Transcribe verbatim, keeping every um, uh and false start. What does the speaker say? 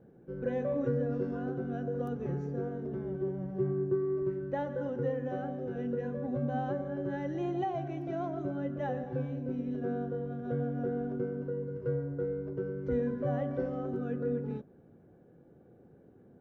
Prekuzama sogesa Takudera ende bumba Lilege nyo dakila Tibla do